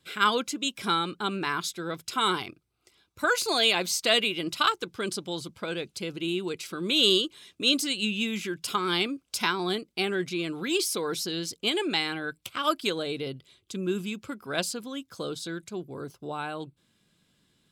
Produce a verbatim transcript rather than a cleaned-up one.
How to Become a Master of Time. Personally, I've studied and taught the principles of productivity, which for me means that you use your time, talent, energy, and resources in a manner calculated to move you progressively closer to worthwhile